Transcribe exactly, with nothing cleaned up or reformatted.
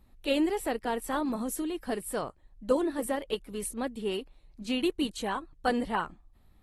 केंद्र सरकारचा महसुली खर्च दोन हजार एकवीस मध्ये जीडीपीच्या पंधरा.